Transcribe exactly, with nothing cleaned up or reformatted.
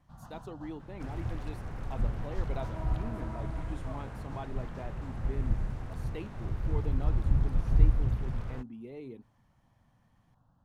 That's a real thing, not even just as a player, but as a human. Like, you just want somebody like that who's been a staple for the Nuggets, who's been a staple for the N B A. And